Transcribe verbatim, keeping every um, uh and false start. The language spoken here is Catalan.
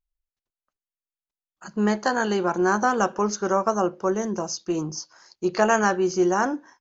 Admeten en la hivernada la pols groga del pol·len dels pins i cal anar vigilant